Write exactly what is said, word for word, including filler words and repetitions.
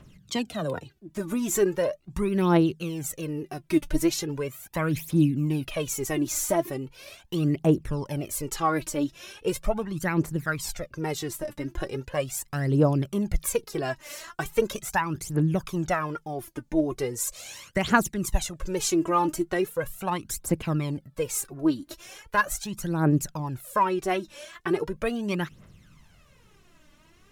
Jade Calloway. The reason that Brunei is in a good position with very few new cases, only seven in April in its entirety, is probably down to the very strict measures that have been put in place early on. In particular, I think it's down to the locking down of the borders. There has been special permission granted, though, for a flight to come in this week. That's due to land on Friday, and it will be bringing in a